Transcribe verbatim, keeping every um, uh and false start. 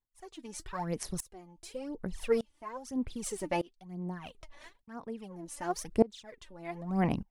Such of these pirates will spend two or three thousand pieces of eight in a night, not leaving themselves a good shirt to wear in the morning.